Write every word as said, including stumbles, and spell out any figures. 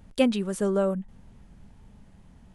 Genji was alone.